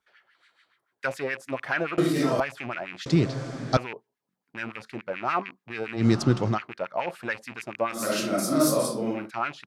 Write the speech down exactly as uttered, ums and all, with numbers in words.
dass ja jetzt noch keiner wirklich genau weiß, wo man eigentlich steht. Also nennen wir das Kind beim Namen. Wir nehmen jetzt Mittwochnachmittag auf. Vielleicht sieht es am Donnerstag schon ganz anders aus, aber momentan steht